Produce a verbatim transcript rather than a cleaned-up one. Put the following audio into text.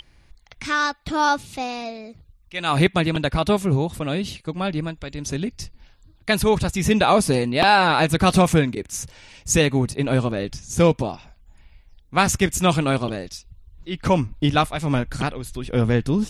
Kartoffel. Genau, hebt mal jemand der Kartoffel hoch von euch. Guck mal, jemand, bei dem sie liegt. Ganz hoch, dass die Hände aussehen. Ja, also Kartoffeln gibt's. Sehr gut in eurer Welt. Super. Was gibt's noch in eurer Welt? Ich komm, ich laufe einfach mal geradeaus durch eure Welt durch.